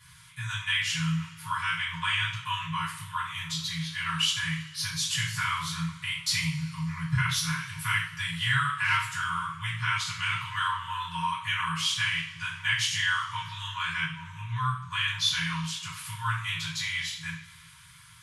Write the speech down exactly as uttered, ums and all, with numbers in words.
in the nation for having land owned by foreign entities in our state since two thousand eighteen when we passed that. In fact, the year after we passed a medical marijuana law in our state, the next year Oklahoma had more land sales to foreign entities than